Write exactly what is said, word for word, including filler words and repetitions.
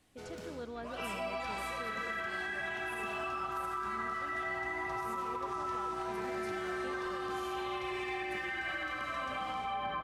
It tipped a little as it landed, so it flew into the